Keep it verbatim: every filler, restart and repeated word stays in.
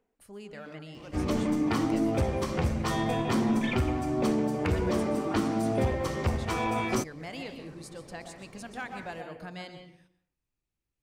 Hopefully there are many many of you who still text me because I'm talking about it. It'll come in.